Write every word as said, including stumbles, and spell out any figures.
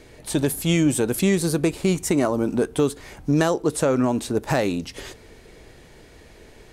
to the fuser. The fuser is a big heating element that does melt the toner onto the page.